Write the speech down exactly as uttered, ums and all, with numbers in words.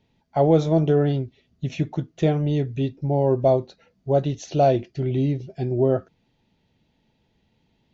I was wondering if you could tell me a bit more about what it's like to live and work.